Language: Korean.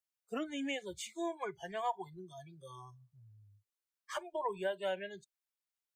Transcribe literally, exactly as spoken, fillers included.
그런 의미에서 지금을 반영하고 있는 거 아닌가. 음. 함부로 이야기하면은